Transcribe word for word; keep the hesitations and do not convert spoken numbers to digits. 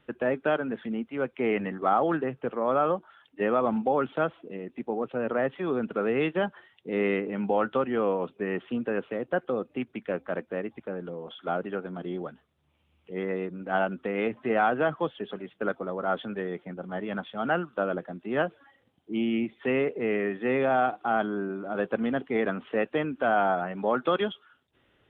detectar en definitiva que en el baúl de este rodado llevaban bolsas, eh, tipo bolsas de residuos, dentro de ellas eh, envoltorios de cinta de acetato, típica característica de los ladrillos de marihuana. Eh, ante este hallazgo se solicita la colaboración de Gendarmería Nacional, dada la cantidad, y se eh, llega al, a determinar que eran setenta envoltorios